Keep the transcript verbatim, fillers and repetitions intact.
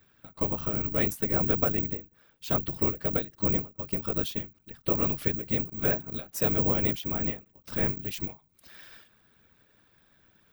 לעקוב אחרינו באינסטגרם ובלינקדין, שם תוכלו לקבל עדכונים על פרקים חדשים, לכתוב לנו פידבקים ולהציע מרואיינים שמעניין אתכם לשמוע.